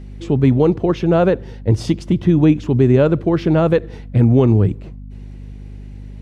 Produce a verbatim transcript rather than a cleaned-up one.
will be one portion of it, and sixty-two weeks will be the other portion of it, and one week.